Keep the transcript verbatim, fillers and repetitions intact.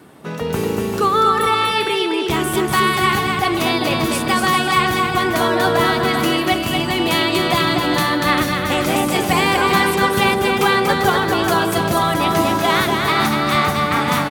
Correr, brincar sin parar, también le gusta bailar. Cuando lo baño es divertido y me ayuda mi mamá. Él es el perro más coqueto cuando conmigo se pone a jugar.